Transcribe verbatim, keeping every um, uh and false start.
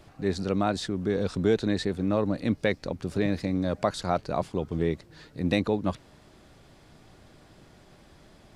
Deze dramatische gebeurtenis heeft een enorme impact op de vereniging Pax gehad de afgelopen week. Ik denk ook nog